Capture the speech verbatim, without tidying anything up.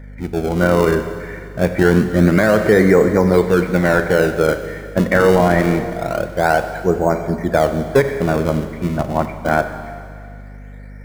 people will know is, if you're in, in America, you'll, you'll know Virgin America is a, an airline uh, that was launched in two thousand six, and I was on the team that launched that.